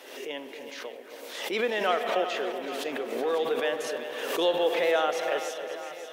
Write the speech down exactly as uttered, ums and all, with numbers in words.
in control. Even in our culture, when you think of world events and global chaos as